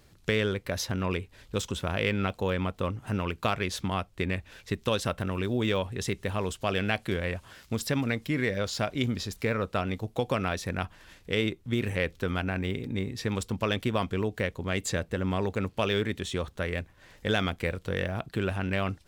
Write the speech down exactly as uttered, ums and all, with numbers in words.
pelkäs, hän oli joskus vähän ennakoimaton, hän oli karismaattinen, sitten toisaalta hän oli ujo ja sitten halusi paljon näkyä. Ja musta semmoinen kirja, jossa ihmisistä kerrotaan niin kuin kokonaisena, ei virheettömänä, niin, niin semmoista on paljon kivampi lukea, kun mä itse ajattelen. Mä oon lukenut paljon yritysjohtajien elämänkertoja ja kyllähän ne on